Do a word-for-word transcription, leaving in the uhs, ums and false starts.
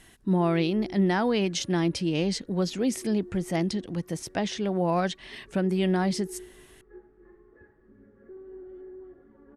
Maureen, now aged ninety-eight, was recently presented with a special award from the United States